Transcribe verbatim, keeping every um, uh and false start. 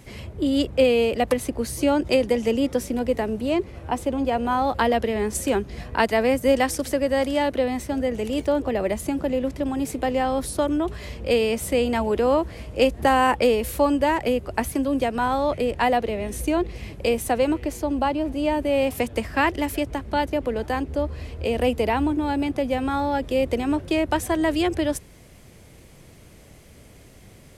y eh, la persecución eh, del delito, sino que también hacer un llamado a la prevención a través de la Subsecretaría de Prevención del Delito, en colaboración con la ilustre Municipalidad de Osorno. Eh, se inauguró esta eh, fonda eh, haciendo un llamado eh, a la prevención. Eh, sabemos que son varios días de festejar las fiestas patrias, por lo tanto eh, reiteramos nuevamente el llamado a que tenemos que pasarla bien, pero